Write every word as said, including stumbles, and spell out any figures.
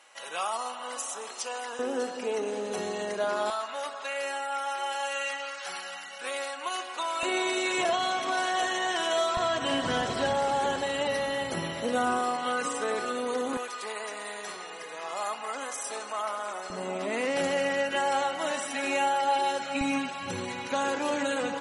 राम से चल के राम पे आए, प्रेम कोई हमें और न जाने, राम से रूठे राम से माने, राम सिया की करुण